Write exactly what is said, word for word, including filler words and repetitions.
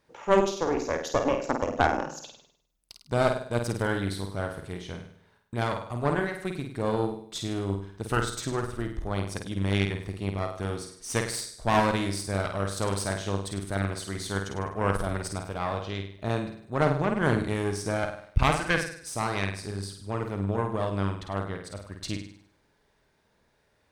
approach to research that makes something feminist. That that's a very useful clarification. Now, I'm wondering if we could go to the first two or three points that you made in thinking about those six qualities that are so essential to feminist research or, or a feminist methodology. And what I'm wondering is that positivist science is one of the more well-known targets of critique.